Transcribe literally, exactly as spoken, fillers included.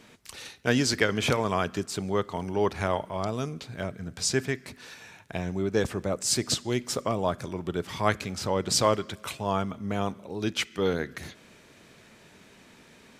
Now, years ago, Michelle and I did some work on Lord Howe Island out in the Pacific, and we were there for about six weeks. I like a little bit of hiking, so I decided to climb Mount Litchberg.